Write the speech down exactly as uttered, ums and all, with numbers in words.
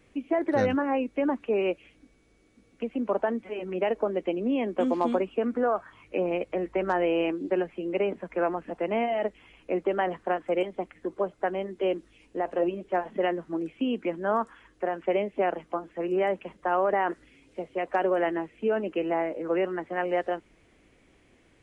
Pero claro. Además hay temas que, que es importante mirar con detenimiento, uh-huh. como por ejemplo eh, el tema de, de los ingresos que vamos a tener, el tema de las transferencias que supuestamente la provincia va a hacer a los municipios, ¿no? Transferencia de responsabilidades que hasta ahora se hacía cargo de la Nación y que la, el Gobierno Nacional le da transferencia